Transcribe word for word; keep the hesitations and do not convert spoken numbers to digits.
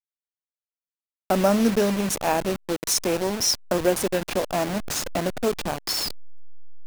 Among the buildings added were the stables, a residential annex, and a coach house.